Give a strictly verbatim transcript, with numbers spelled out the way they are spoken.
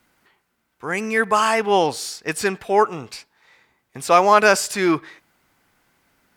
Bring your Bibles. It's important. And so I want us to